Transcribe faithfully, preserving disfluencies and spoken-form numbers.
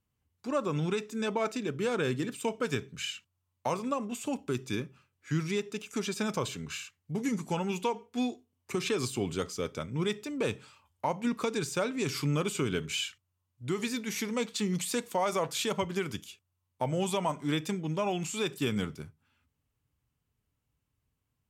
Burada Nurettin Nebati ile bir araya gelip sohbet etmiş. Ardından bu sohbeti Hürriyet'teki köşesine taşımış. Bugünkü konumuzda bu köşe yazısı olacak zaten. Nurettin Bey, Abdülkadir Selvi'ye şunları söylemiş. Dövizi düşürmek için yüksek faiz artışı yapabilirdik. Ama o zaman üretim bundan olumsuz etkilenirdi.